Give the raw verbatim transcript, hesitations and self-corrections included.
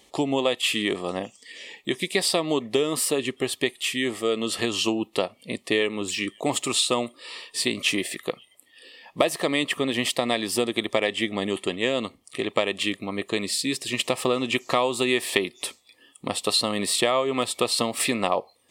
cumulativa, né? E o que que essa mudança de perspectiva nos resulta em termos de construção científica? Basicamente, quando a gente está analisando aquele paradigma newtoniano, aquele paradigma mecanicista, a gente está falando de causa e efeito. Uma situação inicial e uma situação final.